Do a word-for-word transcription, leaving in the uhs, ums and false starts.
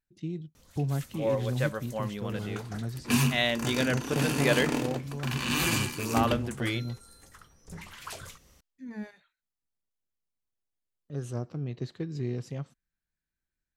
or whichever form you want to do, and you're gonna put them together, allow them to breed. Exatamente, isso que eu ia dizer, assim, a